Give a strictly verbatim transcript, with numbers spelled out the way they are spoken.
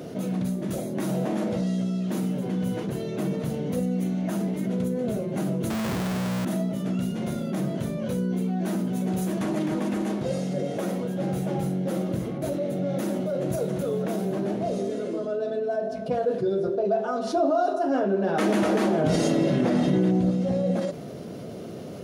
Cause baby, I'm sure to handle now.